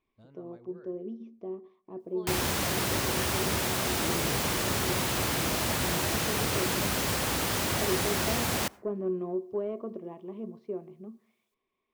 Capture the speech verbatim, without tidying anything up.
No, not my tu punto de word. vista, Well, aprender a yeah, escuchar a las personas, eh, ese tipo de cosas. Sobre todo cuando no puede controlar las emociones, ¿no?